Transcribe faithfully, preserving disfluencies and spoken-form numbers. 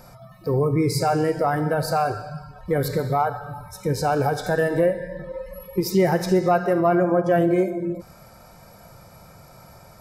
तो वो भी इस साल नहीं तो आइंदा साल या उसके बाद इसके साल हज करेंगे, इसलिए हज की बातें मालूम हो जाएंगी।